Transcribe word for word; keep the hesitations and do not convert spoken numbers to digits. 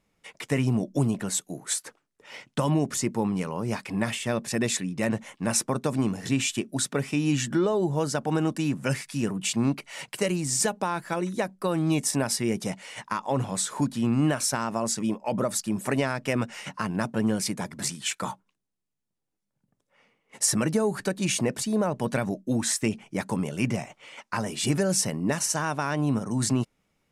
který mu unikl z úst. Tomu připomnělo, jak našel předešlý den na sportovním hřišti u sprchy již dlouho zapomenutý vlhký ručník, který zapáchal jako nic na světě a on ho s chutí nasával svým obrovským frňákem a naplnil si tak bříško. Smrďouch totiž nepřijímal potravu ústy jako my lidé, ale živil se nasáváním různých